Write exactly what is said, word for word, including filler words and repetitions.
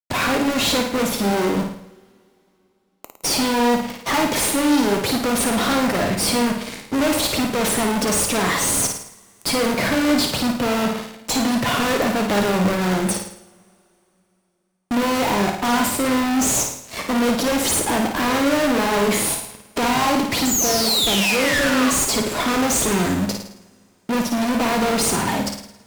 partnership with you to help free people from hunger, to lift people from distress, to encourage people to be part of a better world. May our offerings and the gifts of our life guide people from wilderness to promised land with you by their side.